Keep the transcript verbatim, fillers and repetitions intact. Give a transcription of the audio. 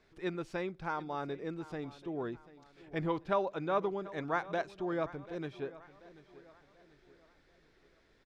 in the same timeline and in the same story. And he'll tell another one and wrap that story up and finish it.